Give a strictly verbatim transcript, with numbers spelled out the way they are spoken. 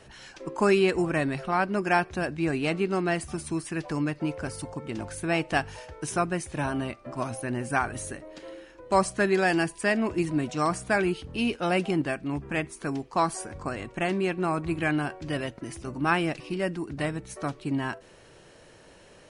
koji je u vreme hladnog rata bio jedino mesto susreta umetnika sukobljenog sveta s obe strane gvozdene zavese. Postavila je na scenu između ostalih i legendarnu predstavu Kosa, koja je premijerno odigrana devetnaestog maja hiljadu devetsto